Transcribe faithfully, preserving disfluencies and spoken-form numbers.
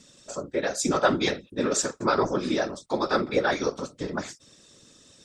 frontera, sino también de los hermanos bolivianos, como también hay otros temas